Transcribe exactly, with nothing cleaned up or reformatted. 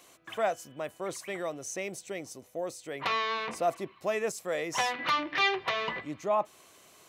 frets with my first finger on the same string, so fourth string. So after you play this phrase, you drop